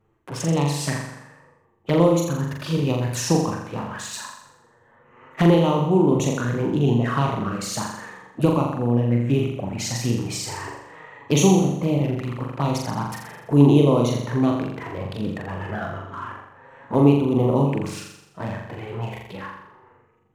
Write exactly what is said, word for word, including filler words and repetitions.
selässä ja loistavat kirjavat sukat jalassa. Hänellä on hullun sekainen ilme harmaissa, joka puolelle vilkkuvissa silmissään, ja suuret teerenpilkut paistavat kuin iloiset napit hänen kiiltävällä naamallaan. Omituinen otus, ajattelee Mirkia.